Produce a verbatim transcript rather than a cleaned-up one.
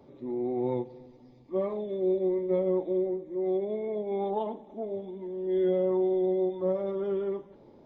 توفون أجوركم يوم